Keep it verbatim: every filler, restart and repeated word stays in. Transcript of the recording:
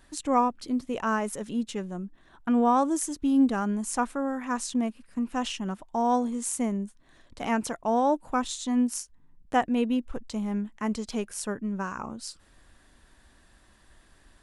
dropped into the eyes of each of them, and while this is being done, the sufferer has to make a confession of all his sins, to answer all questions that may be put to him, and to take certain vows.